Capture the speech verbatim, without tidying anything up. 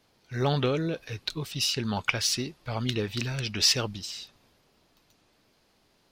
Landol est officiellement classé parmi les villages de Serbie.